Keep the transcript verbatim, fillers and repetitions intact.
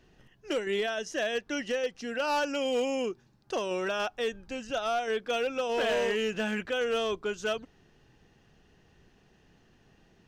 दुनिया से तुझे चुरा लूं, थोड़ा इंतजार कर लो, मेरी धड़कनों को सब